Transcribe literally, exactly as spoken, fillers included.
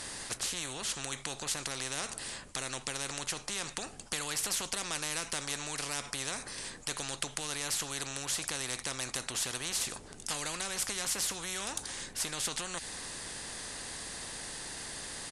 archivos, muy pocos en realidad, para no perder mucho tiempo, pero esta es otra manera también muy rápida de cómo tú podrías subir música directamente a tu servicio. Ahora, una vez que ya se subió, si nosotros no